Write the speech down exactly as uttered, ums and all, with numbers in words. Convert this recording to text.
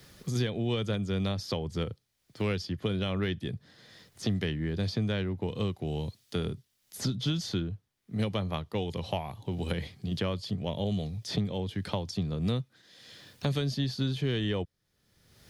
之前乌俄战争那守着土耳其不能让瑞典进北约，但现在如果俄国的支支持没有办法够的话，会不会你就要进往欧盟亲欧去靠近了呢？但分析师却也有